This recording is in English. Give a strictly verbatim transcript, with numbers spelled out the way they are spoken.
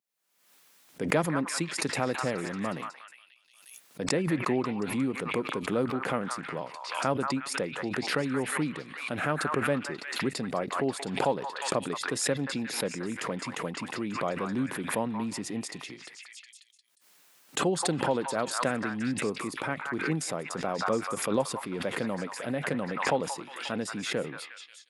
The government seeks totalitarian money. A David Gordon review of the book The Global Currency Plot, How the Deep State Will Betray Your Freedom and How to Prevent It, written by Torsten Pollitt, published the seventeenth of February twenty twenty-three by the Ludwig von Mises Institute. Torsten Pollitt's outstanding new book is packed with insights about both the philosophy of economics and economic policy, and as he shows,